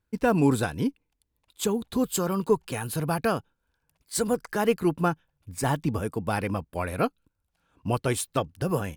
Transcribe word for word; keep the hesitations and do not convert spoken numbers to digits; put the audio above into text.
पिता मुरजानी चौथो चरणको क्यान्सरबाट चमत्कारिक रूपमा जाती भएको बारेमा पढेर म त स्तब्ध भएँ।